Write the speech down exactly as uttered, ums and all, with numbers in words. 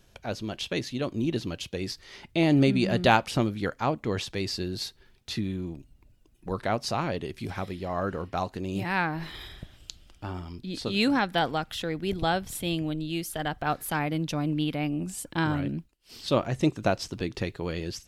as much space. You don't need as much space, and maybe mm-hmm. adapt some of your outdoor spaces to work outside if you have a yard or balcony. Yeah. Um, y- so you have that luxury. We love seeing when you set up outside and join meetings. Um, right. So I think that that's the big takeaway is